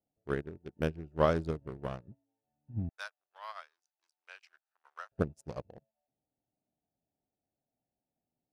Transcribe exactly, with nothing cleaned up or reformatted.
operator that measures rise over run. Mm. That rise is measured from a reference level.